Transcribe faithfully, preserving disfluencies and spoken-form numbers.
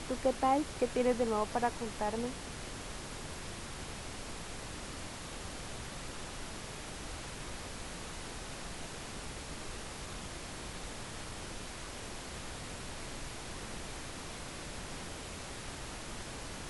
¿Tú qué tal? ¿Qué tienes de nuevo para contarme?